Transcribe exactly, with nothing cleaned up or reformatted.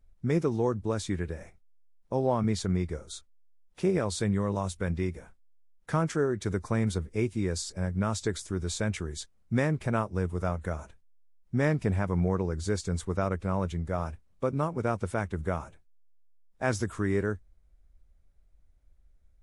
May the Lord bless you today. Hola mis amigos. Que el Señor los bendiga. Contrary to the claims of atheists and agnostics through the centuries, man cannot live without God. Man can have a mortal existence without acknowledging God, but not without the fact of God as the Creator,